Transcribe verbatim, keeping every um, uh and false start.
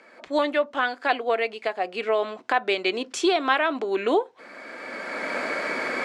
puonjo pang kaluwore gi kaka girom ka bende nitie marambulu